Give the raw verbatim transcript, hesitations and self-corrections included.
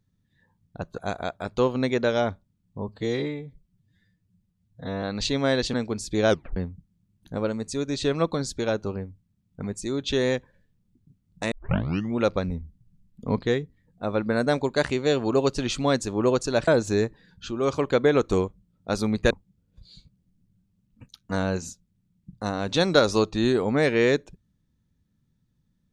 הטוב נגד הרע, אוקיי? האנשים האלה שהם קונספירטורים, אבל המציאות היא שהם לא קונספירטורים. המציאות שהם מול הפנים, אוקיי? אבל בן אדם כל כך עיוור והוא לא רוצה לשמוע את זה והוא לא רוצה להחליט על זה, שהוא לא יכול לקבל אותו, אז הוא מתעלם. אז האג'נדה הזאת אומרת